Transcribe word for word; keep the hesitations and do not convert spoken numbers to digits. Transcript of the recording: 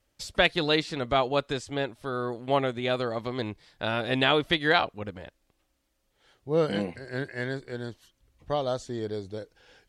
speculation about what this meant for one or the other of them, and uh, and now we figure out what it meant. Well, mm. and, and, and, it's, and it's probably I see it as that